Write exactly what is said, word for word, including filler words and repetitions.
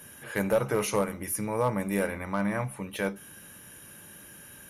Jendarte osoaren bizimodua mendiaren emanean funtsezkoa da.